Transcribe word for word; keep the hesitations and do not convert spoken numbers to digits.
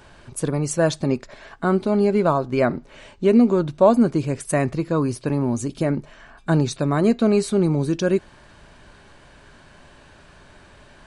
Crveni sveštenik Antonija Vivaldija, jednog od poznatih ekscentrika u istoriji muzike, a ništa manje to nisu ni muzičari